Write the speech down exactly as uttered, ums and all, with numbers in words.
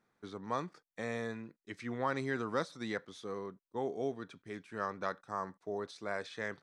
a month. And if you want to hear the rest of the episode, go over to patreon.com forward slash champagne